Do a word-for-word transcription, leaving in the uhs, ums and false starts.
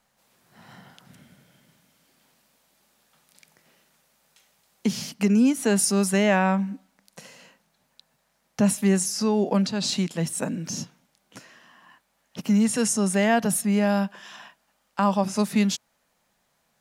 Ich genieße es so sehr, dass wir so unterschiedlich sind. Ich genieße es so sehr, dass wir auch auf so vielen